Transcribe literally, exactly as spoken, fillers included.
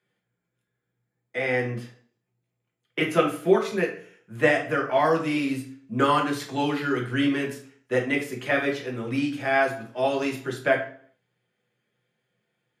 And it's unfortunate that there are these non-disclosure agreements that Nick Sakiewicz and the league has with all these prospect